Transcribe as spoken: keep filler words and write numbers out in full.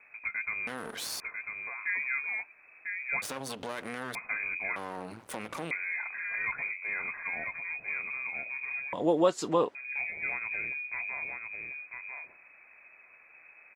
nurse. That was a black nurse um, from the Congo. What? What's what?